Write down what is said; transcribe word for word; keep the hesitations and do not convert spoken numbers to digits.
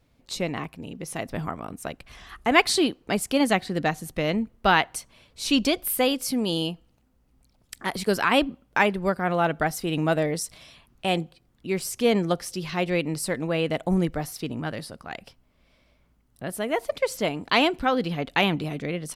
chin acne besides my hormones. Like I'm actually, my skin is actually the best it's been, but she did say to me, uh, she goes, I, I work on a lot of breastfeeding mothers and your skin looks dehydrated in a certain way that only breastfeeding mothers look like. That's like, that's interesting. I am probably dehydrated. I am dehydrated. It's